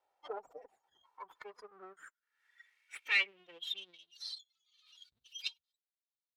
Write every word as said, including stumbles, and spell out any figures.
process of getting those styling regimes.